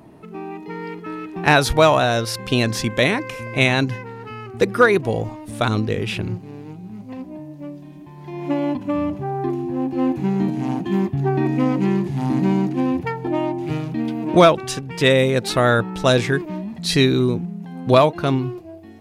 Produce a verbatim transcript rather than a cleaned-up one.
as well as P N C Bank and the Grable Foundation. Well, today it's our pleasure to welcome